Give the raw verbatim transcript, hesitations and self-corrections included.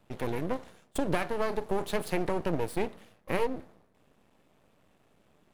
calendar. So that is why the courts have sent out a message, and